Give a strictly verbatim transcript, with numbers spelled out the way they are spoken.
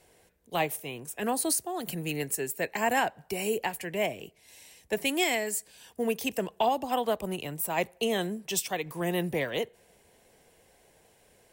life things and also small inconveniences that add up day after day. The thing is, when we keep them all bottled up on the inside and just try to grin and bear it,